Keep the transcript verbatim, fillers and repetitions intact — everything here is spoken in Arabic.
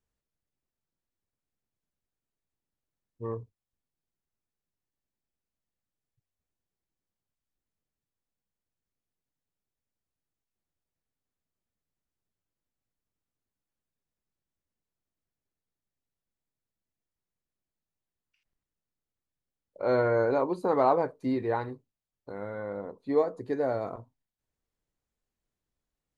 مم. أه لا، بص انا بلعبها كتير يعني. أه في وقت كده